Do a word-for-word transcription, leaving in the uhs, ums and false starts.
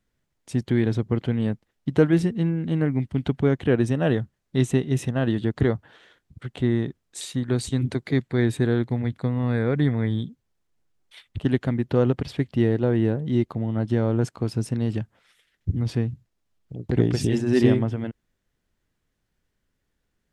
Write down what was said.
si tuviera esa oportunidad. Y tal vez en, en algún punto pueda crear escenario, ese escenario, yo creo, porque sí lo siento que puede ser algo muy conmovedor y muy que le cambie toda la perspectiva de la vida y de cómo uno ha llevado las cosas en ella. No sé, Ok, pero pues sí, ese sería sí. más o menos.